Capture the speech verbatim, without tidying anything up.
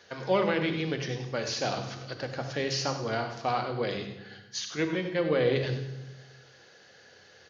I'm already imaging myself at a cafe somewhere far away, scribbling away and